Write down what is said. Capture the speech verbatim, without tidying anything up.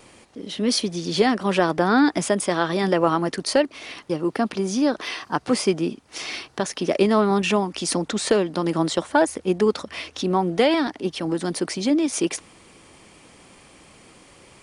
Je me suis dit, j'ai un grand jardin, et ça ne sert à rien de l'avoir à moi toute seule. Il n'y avait aucun plaisir à posséder. Parce qu'il y a énormément de gens qui sont tout seuls dans des grandes surfaces et d'autres qui manquent d'air et qui ont besoin de s'oxygéner. C'est